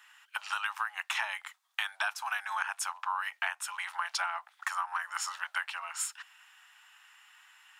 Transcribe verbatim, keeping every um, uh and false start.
delivering a keg, and that's when I knew I had to break, I had to leave my job, because I'm like, this is ridiculous.